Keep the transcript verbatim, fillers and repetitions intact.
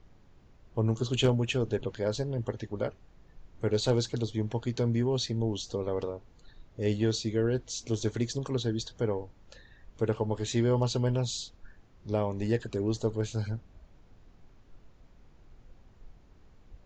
o nunca he escuchado mucho de lo que hacen en particular, pero esa vez que los vi un poquito en vivo sí me gustó, la verdad. Ellos, Cigarettes, los de Freaks nunca los he visto, pero pero como que sí veo más o menos la ondilla que te gusta, pues.